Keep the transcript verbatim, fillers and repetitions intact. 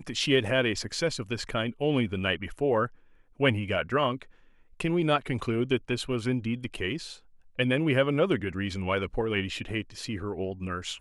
that she had had a success of this kind only the night before, when he got drunk, can we not conclude that this was indeed the case? And then we have another good reason why the poor lady should hate to see her old nurse.